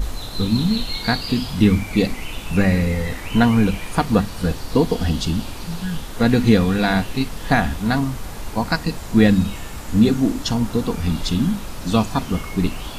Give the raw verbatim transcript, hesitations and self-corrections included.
ứng các cái điều kiện về năng lực pháp luật về tố tụng hành chính, và được hiểu là cái khả năng có các cái quyền nghĩa vụ trong tố tụng hành chính do pháp luật quy định.